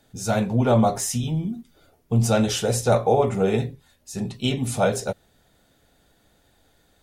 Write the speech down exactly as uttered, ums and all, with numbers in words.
Sein Bruder Maxime und seine Schwester Audrey sind ebenfalls